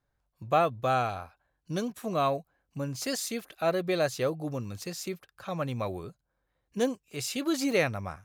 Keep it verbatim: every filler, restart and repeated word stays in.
बाब्बा! नों फुंआव मोनसे शिफ्ट आरो बेलासियाव गुबुन मोनसे शिफ्ट खामानि मावो! नों एसेबो जिराया नामा?